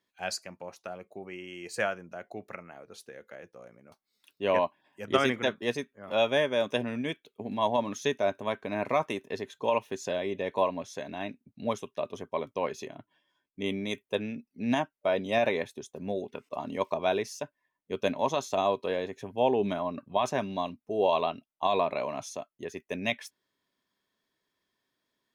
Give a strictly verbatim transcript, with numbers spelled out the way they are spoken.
äsken postaili kuvia Seatin tai Cupra-näytöstä, joka ei toiminut. Joo, ja, ja, ja sitten niin sit, V V on tehnyt nyt, mä oon huomannut sitä, että vaikka ne ratit esimerkiksi Golfissa ja I D kolme ja näin muistuttaa tosi paljon toisiaan, niin niiden näppäinjärjestystä muutetaan joka välissä, joten osassa autoja esimerkiksi volume on vasemman puolan alareunassa ja sitten next